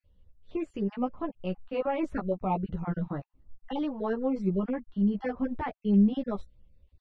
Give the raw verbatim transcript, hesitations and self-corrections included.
সেই চিনেমাখন একেবাৰে চাব পৰা বিধৰ নহয়। কালি মই মোৰ জীৱনৰ তিনিটা ঘণ্টা এনেই নষ্ট